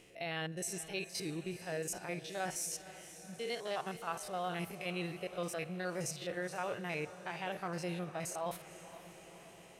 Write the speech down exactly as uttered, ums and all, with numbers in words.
And this is take two because I just didn't lay out my thoughts well, and I think I needed to get those like nervous jitters out, and I, I had a conversation with myself.